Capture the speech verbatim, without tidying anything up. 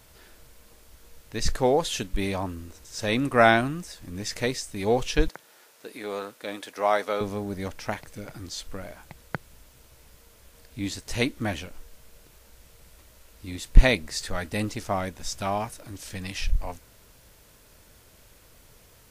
This course should be on the same ground, in this case the orchard, that you are going to drive over with your tractor and sprayer. Use a tape measure. Use pegs to identify the start and finish of